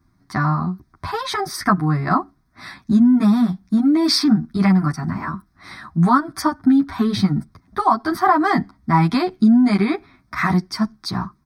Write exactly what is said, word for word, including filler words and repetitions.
저 patience가 뭐예요? 인내, 인내심이라는 거잖아요. One taught me patience. 또 어떤 사람은 나에게 인내를 가르쳤죠.